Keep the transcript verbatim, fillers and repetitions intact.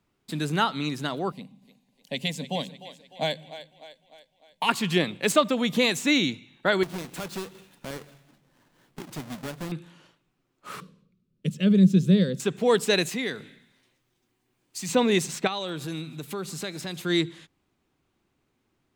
It does not mean it's not working. Hey, case in point. All right. Oxygen. It's something we can't see, right? We can't touch it, right? Take a breath in. Its evidence is there. It supports that it's here. See, some of these scholars in the first and second century